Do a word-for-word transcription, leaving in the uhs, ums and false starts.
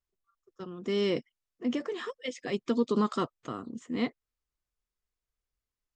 たので、逆にハワイしか行ったことなかったんですね。